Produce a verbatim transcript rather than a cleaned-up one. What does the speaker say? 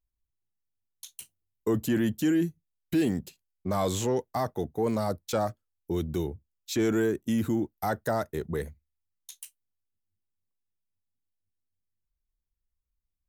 Okirikiri pink n'azụ akụkụ na-acha odo chere ihu aka ekpe.